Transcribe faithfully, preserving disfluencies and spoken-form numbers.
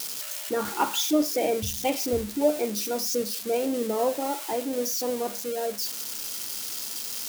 Nach Abschluss der entsprechenden Tour entschloss sich Manny Maurer, eigenes Songmaterial zu